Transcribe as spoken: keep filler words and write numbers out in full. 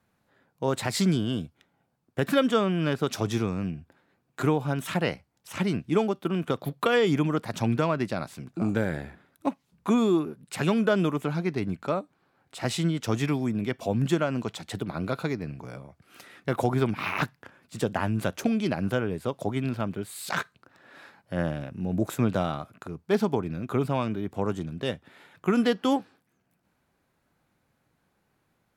어, 자신이 베트남전에서 저지른 그러한 살해, 살인 이런 것들은 그러니까 국가의 이름으로 다 정당화되지 않았습니까? 네. 어, 그 자경단 노릇을 하게 되니까 자신이 저지르고 있는 게 범죄라는 것 자체도 망각하게 되는 거예요. 그러니까 거기서 막 진짜 난사, 총기 난사를 해서 거기 있는 사람들 싹 예, 뭐 목숨을 다 그 뺏어버리는 그런 상황들이 벌어지는데 그런데 또